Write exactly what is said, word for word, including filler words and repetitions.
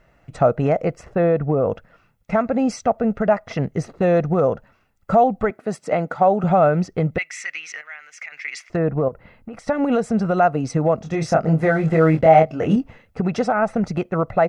utopia, it's third world. Companies stopping production is third world. Cold breakfasts and cold homes in big cities around this country is third world. Next time we listen to the lovies who want to do something very, very badly, can we just ask them to get the replacement